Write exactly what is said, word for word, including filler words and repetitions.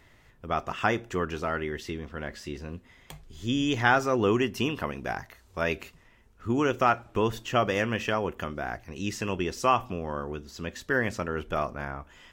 about the hype George is already receiving for next season. He has a loaded team coming back. Like, who would have thought both Chubb and Michel would come back? And Eason will be a sophomore with some experience under his belt now.